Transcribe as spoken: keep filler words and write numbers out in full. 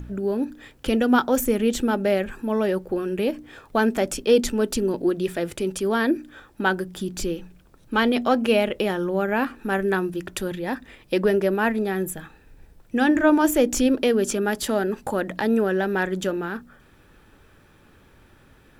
duong' kendo ma oserit maber moloyo kuonde one hundred thirty-eight moting'o udi five hundred twenty-one mag kite, mane oger e alwora mar Nam Victoria e gwenge mar Nyanza. Nonro mosetim e weche machon kod anyuola mar joma